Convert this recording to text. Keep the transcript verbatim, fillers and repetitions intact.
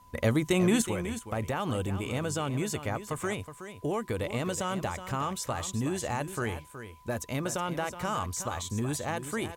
everything newsworthy by downloading the Amazon Music app for free. Or go to amazon dot com slash news ad free. That's amazon dot com slash news ad free